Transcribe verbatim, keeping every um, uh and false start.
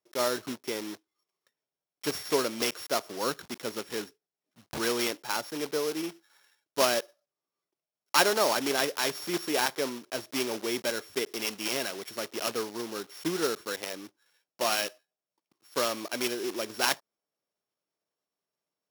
guard who can just sort of make stuff work because of his brilliant passing ability. But I don't know. I mean, I, I see Siakam as being a way better fit in Indiana, which is like the other rumored suitor for him. But from, I mean, like Zach